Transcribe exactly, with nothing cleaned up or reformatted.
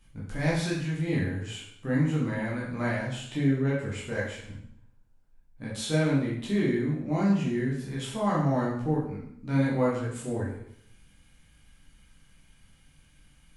The passage of years brings a man at last to retrospection. At seventy-two, one's youth is far more important than it was at forty.